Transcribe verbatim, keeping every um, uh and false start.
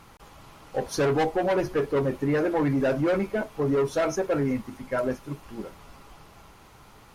Observó cómo la espectrometría de movilidad iónica podía usarse para identificar la estructura.